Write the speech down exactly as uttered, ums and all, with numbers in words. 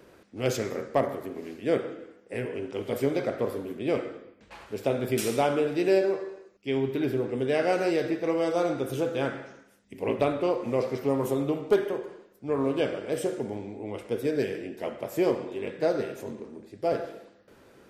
No es el reparto de cinco mil millones, es una incautación de catorce mil millones. Me están diciendo, dame el dinero, que utilice lo que me dé a gana y a ti te lo voy a dar en dezasete anos. Y por lo tanto, nos que estuvamos dando un peto, nos lo llevan. Eso es como un, unha especie de incautación directa de fondos municipais.